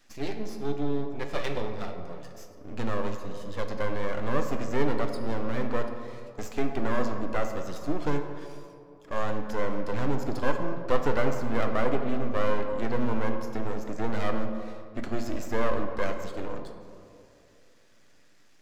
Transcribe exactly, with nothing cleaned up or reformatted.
Zweitens, wo du eine Veränderung haben wolltest. Genau, richtig. Ich hatte da eine Annonce gesehen und dachte mir, mein Gott, das klingt genauso wie das, was ich suche. Und ähm, dann haben wir uns getroffen. Gott sei Dank sind wir am Ball geblieben, weil jeden Moment, den wir uns gesehen haben, begrüße ich sehr und der hat sich gelohnt.